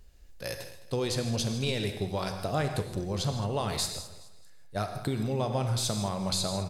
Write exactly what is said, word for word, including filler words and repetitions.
toi semmoisen mielikuvan, että aitopuu on samanlaista. Ja kyllä mulla vanhassa maailmassa on